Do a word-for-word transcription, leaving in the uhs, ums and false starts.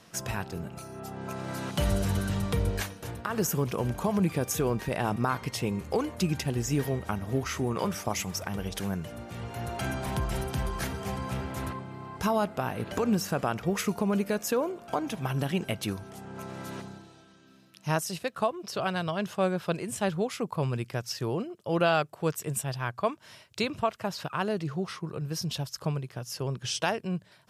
Expertinnen. Alles rund um Kommunikation, P R, Marketing und Digitalisierung an Hochschulen und Forschungseinrichtungen. Powered by Bundesverband Hochschulkommunikation und Mandarin Edu. Herzlich willkommen zu einer neuen Folge von Inside Hochschulkommunikation oder kurz Inside H C O M, dem Podcast für alle, die Hochschul- und Wissenschaftskommunikation gestalten,